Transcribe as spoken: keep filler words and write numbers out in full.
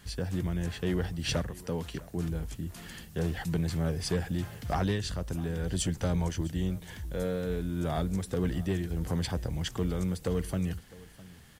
ساحلي معناها شيء واحد يشرف توا كي يقول في يعني يحب الناس هذا ساحلي. علاش؟ خاطر الريزولتا موجودين آه على المستوى الاداري ما فماش حتى مشكل، على المستوى الفني